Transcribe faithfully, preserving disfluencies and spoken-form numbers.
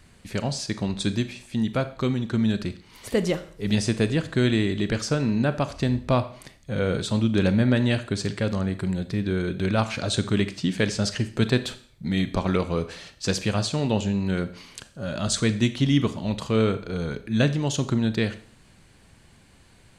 La différence, c'est qu'on ne se définit pas comme une communauté. C'est-à-dire ? Eh bien, c'est-à-dire que les, les personnes n'appartiennent pas, euh, sans doute de la même manière que c'est le cas dans les communautés de, de l'Arche, à ce collectif. Elles s'inscrivent peut-être, mais par leurs euh, aspirations, dans une, euh, un souhait d'équilibre entre euh, la dimension communautaire